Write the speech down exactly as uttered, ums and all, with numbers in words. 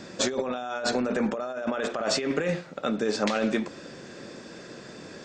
Sigo con la segunda temporada de Amar es para siempre, antes Amar en tiempo